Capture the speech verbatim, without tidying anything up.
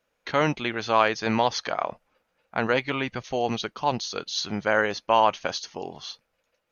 currently resides in Moscow, and regularly performs at concerts and various bard festivals.